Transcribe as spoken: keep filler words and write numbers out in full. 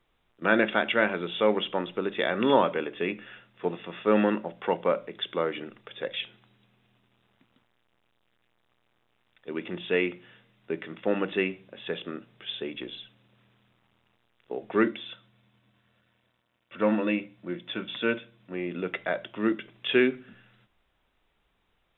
The manufacturer has a sole responsibility and liability for the fulfillment of proper explosion protection. Here we can see the conformity assessment procedures for groups. Predominantly with T U V S U D, we look at Group two,